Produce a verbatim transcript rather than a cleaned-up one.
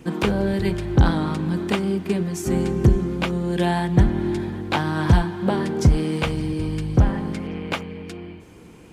Tori amate ke me sidurana aha bache